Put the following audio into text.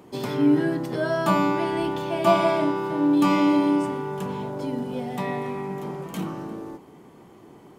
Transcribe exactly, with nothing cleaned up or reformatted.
You don't really care for music, do ya?